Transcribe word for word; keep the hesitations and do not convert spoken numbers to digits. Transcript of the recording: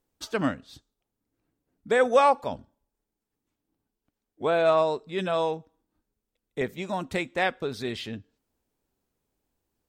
customers. They're welcome. Well, you know, if you're going to take that position,